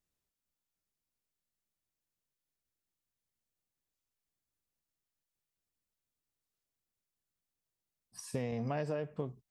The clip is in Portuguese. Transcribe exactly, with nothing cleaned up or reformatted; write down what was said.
Sim, mas aí, pô,